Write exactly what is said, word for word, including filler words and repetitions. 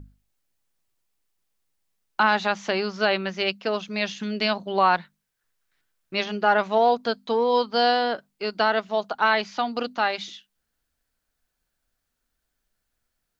Ah, já sei, usei, mas é aqueles mesmo de enrolar. Mesmo dar a volta toda, eu dar a volta. Ai, são brutais.